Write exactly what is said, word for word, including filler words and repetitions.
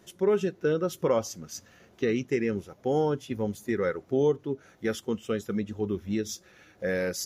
projetando as próximas, que aí teremos a ponte, vamos ter o aeroporto e as condições também de rodovias é,